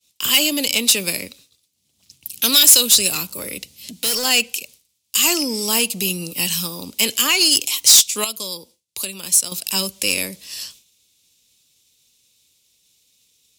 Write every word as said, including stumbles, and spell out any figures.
I am an introvert. I'm not socially awkward, but like, I like being at home, and I struggle putting myself out there.